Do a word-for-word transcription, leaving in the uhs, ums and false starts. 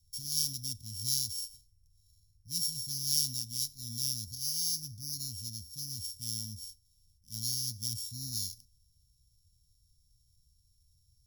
trying to be possessed. This is the land that yet remaineth, all the borders of the Philistines, and all Geshurah.